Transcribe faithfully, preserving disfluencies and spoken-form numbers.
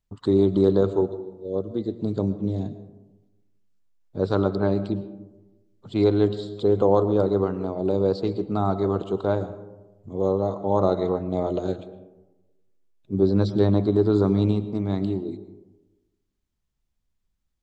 तो ये D L F हो, और भी जितनी कंपनियां हैं, ऐसा लग रहा है कि रियल एस्टेट और भी आगे बढ़ने वाला है। वैसे ही कितना आगे बढ़ चुका है, और और आगे बढ़ने वाला है। बिजनेस लेने के लिए तो ज़मीन ही इतनी महंगी हुई।